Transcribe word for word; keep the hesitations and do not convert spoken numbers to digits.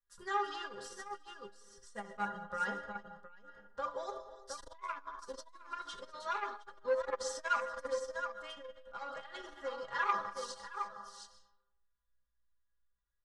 It's no use, no use, said Button-Bright. The old swan is too much in love with herself to think of anything else.